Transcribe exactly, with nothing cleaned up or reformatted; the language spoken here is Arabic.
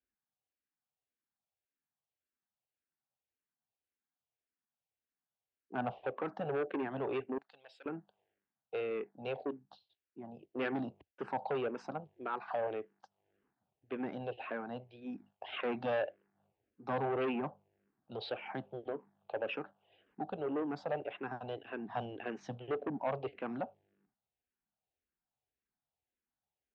أنا فكّرت إن ممكن يعملوا إيه، ممكن مثلًا آآ ناخد يعني نعمل اتفاقية مثلًا مع الحيوانات، بما إن الحيوانات دي حاجة ضرورية لصحتنا كبشر، ممكن نقول لهم مثلًا إحنا هن هن هن هنسيب لكم أرض كاملة